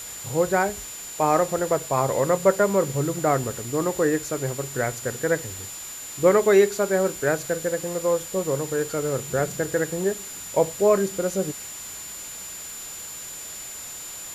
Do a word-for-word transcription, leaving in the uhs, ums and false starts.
हो जाए, power of होने के बाद पावर ऑन ऑफ बटन और वॉल्यूम डाउन बटन दोनों को एक साथ यहाँ पर प्रेस करके रखेंगे। दोनों को एक साथ यहाँ पर प्रेस करके रखेंगे दोस्तों, दोनों को एक साथ यहाँ पर प्रेस करके रखेंगे। ओप्पो और इस तरह से